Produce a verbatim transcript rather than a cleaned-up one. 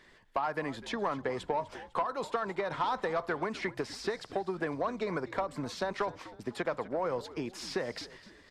Five innings of two-run baseball. Cardinals starting to get hot. They upped their win streak to six, pulled within one game of the Cubs in the Central as they took out the Royals eight six.